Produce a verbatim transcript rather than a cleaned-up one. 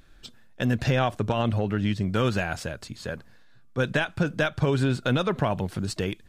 and then pay off the bondholders using those assets, he said. But that that poses another problem for the state,